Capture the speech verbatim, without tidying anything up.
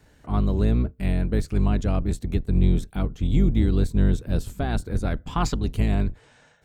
on the limb, and basically my job is to get the news out to you, dear listeners, as fast as I possibly can.